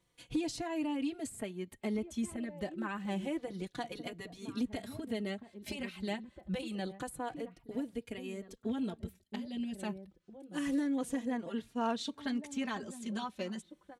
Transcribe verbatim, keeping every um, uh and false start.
هي الشاعرة ريم السيد التي سنبدأ معها هذا اللقاء الأدبي لتأخذنا في رحلة بين القصائد والذكريات والنبض. أهلا وسهلا. أهلا وسهلا ألفا، شكرا كثير على الاستضافة.